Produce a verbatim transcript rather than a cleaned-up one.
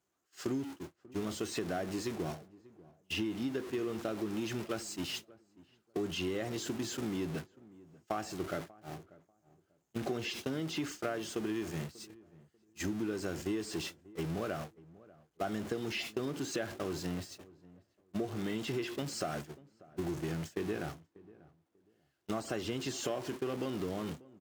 fruto de uma sociedade desigual, gerida pelo antagonismo classista, odierne e subsumida, face do capital, em constante e frágil sobrevivência. Júbilo às avessas é imoral. Lamentamos tanto certa ausência, mormente responsável, do governo federal. Nossa gente sofre pelo abandono,